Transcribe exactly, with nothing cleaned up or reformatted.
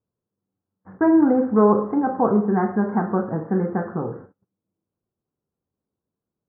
Springleaf Road, Singapore International Campus and Seletar Close.